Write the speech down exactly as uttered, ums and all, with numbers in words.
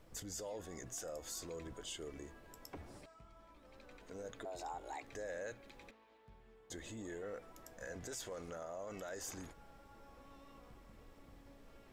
It's resolving itself slowly but surely. And that goes on like that to here, and this one now nicely